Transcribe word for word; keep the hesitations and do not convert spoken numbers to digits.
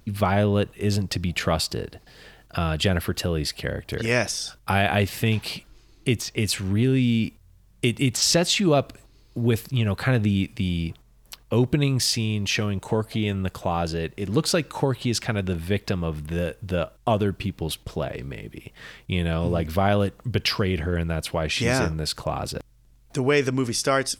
Violet isn't to be trusted. Uh, Jennifer Tilly's character. Yes. I, I think it's it's really it it sets you up with, you know, kind of the the opening scene showing Corky in the closet. It looks like Corky is kind of the victim of the the other people's play, maybe. You know, mm. like Violet betrayed her and that's why she's yeah. in this closet. The way the movie starts,